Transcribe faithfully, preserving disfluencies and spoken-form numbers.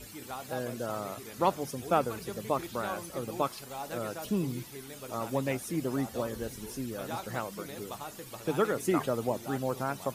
and uh, ruffle some feathers with the Bucks brass or the Bucks uh, team uh, when they see the replay of this and see uh, Mister Halliburton do it, because they're going to see each other what three more times.